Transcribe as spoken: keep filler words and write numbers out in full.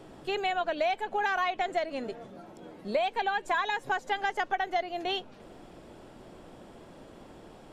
కి మేము ఒక లేఖ కూడా రాయటం జరిగింది. లేఖలో చాలా స్పష్టంగా చెప్పడం జరిగింది.